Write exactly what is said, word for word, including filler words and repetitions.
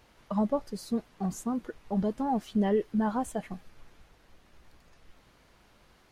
remporte son en simple en battant en finale Mara Safin.